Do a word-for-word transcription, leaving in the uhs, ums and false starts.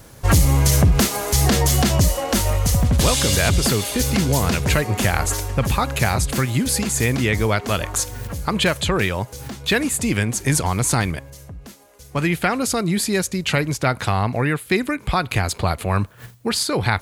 Welcome to episode fifty-one of TritonCast, the podcast for U C San Diego Athletics. I'm Jeff Turiel. Jenny Stevens is on assignment. Whether you found us on U C S D Tritons dot com or your favorite podcast platform, we're so happy